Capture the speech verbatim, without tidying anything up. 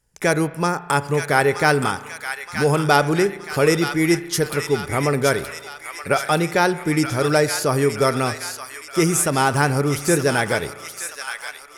का रूपमा आफ्नो कार्यकालमा मोहन बाबुले खडेरी पीडित क्षेत्रको भ्रमण गरे र अनिकाल पीडितहरूलाई सहयोग गर्न केही समाधानहरू सिर्जना गरे।